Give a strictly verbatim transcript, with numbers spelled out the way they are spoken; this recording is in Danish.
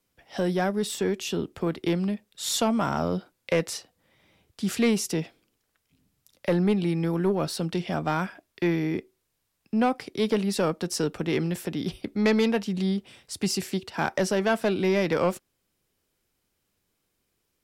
havde jeg researchet på et emne så meget, at de fleste almindelige neurologer, som det her var, øh, nok ikke er lige så opdateret på det emne, fordi medmindre de lige specifikt har, altså i hvert fald læger i det offentlige,